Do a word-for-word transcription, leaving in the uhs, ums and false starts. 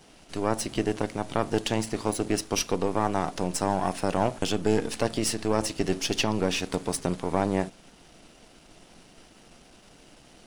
Sytuacji, kiedy tak naprawdę część z tych osób jest poszkodowana tą całą aferą, żeby w takiej sytuacji, kiedy przeciąga się to postępowanie,